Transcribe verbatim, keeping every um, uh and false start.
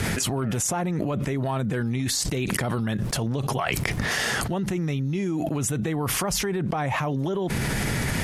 were deciding what they wanted their new state government to look like. One thing they knew was that they were frustrated by how little